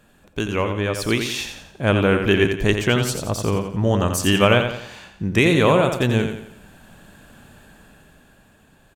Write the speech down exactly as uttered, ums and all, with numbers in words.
bidrag via Swish eller blivit patrons, alltså månadsgivare. Det gör att vi nu